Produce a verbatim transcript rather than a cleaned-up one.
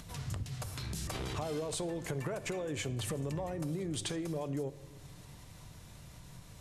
Hi Russell, congratulations from the Nine News team on your